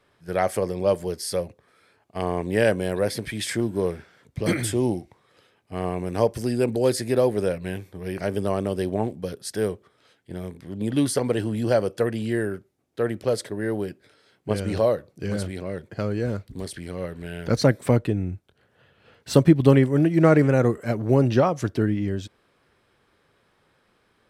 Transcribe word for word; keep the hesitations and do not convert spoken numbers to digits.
that I fell in love with. So, um, yeah, man, rest in peace, Trugoy. Plug two. Um, and hopefully them boys will get over that, man. Even though I know they won't, but still, you know, when you lose somebody who you have a thirty-year, thirty-plus career with, must yeah. be hard. Yeah. Must be hard. Hell yeah. Must be hard, man. That's like fucking, some people don't even, you're not even at, a, at one job for thirty years.